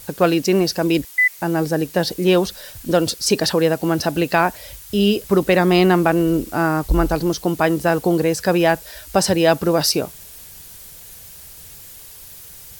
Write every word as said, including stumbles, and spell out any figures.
s'actualitzin i es canviïn. En els delictes lleus doncs sí que s'hauria de començar a aplicar i properament em van eh, comentar els meus companys del Congrés que aviat passaria a aprovació.